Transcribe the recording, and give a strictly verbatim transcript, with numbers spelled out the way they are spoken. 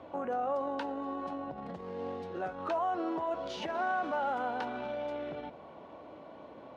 đâu là con một cha mà